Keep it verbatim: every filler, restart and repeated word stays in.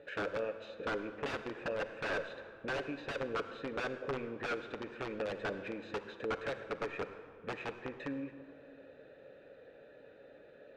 First, so you played b five first. ninety-seven rook c one, queen goes to b three, knight on g six to attack the bishop. Bishop d two.